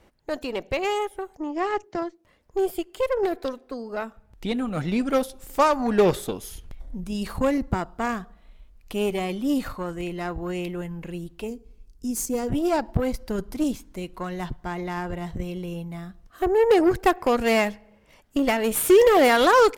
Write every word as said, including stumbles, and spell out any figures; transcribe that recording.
No tiene perros, ni gatos, ni siquiera una tortuga. Tiene unos libros fabulosos, dijo el papá, que era el hijo del abuelo Enrique, y se había puesto triste con las palabras de Elena. A mí me gusta correr, y la vecina de al lado